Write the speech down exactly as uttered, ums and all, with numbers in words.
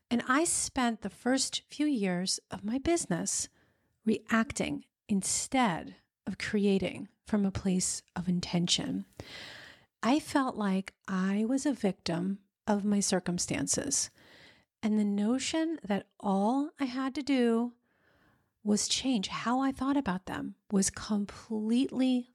And I spent the first few years of my business reacting instead of creating from a place of intention. I felt like I was a victim of my circumstances. And the notion that all I had to do was change how I thought about them was completely